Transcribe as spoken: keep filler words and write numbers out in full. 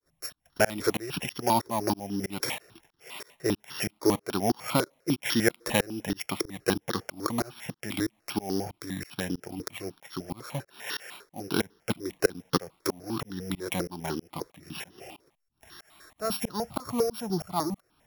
kleine Verwüstungsmaßnahmen, die wir entweder gut eine Woche eingeführt haben, ist, dass wir Temperatur messen bei Leuten, die bei uns Unterschlupf suchen. Und jemand mit Temperatur müssen wir im Moment abweisen. Dass die Obdachlosen, die krank